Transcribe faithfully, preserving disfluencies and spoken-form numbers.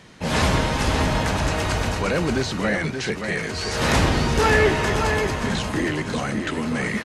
Whatever this grand trick is, is really going to amaze.